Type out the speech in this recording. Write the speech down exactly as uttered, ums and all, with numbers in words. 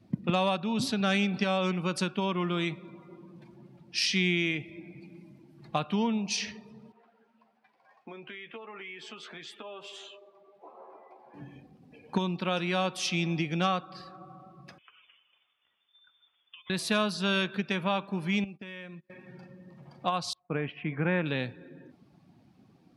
l-au adus înaintea învățătorului și atunci Mântuitorul Iisus Hristos, contrariat și indignat, adresează câteva cuvinte aspre și grele.